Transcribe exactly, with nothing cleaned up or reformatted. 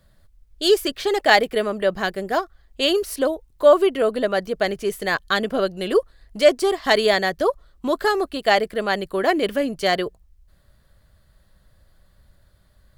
ఈ శిక్షణ కార్యక్రమంలో భాగంగా ఎయిమ్స్ లో కోవిడ్ రోగుల మధ్య పనిచేసిన అనుభవజ్ఞులు ఝఝ్ఝార్ హరియాణతో ముఖాముఖి కార్యక్రమాన్ని కూడా నిర్వహించారు.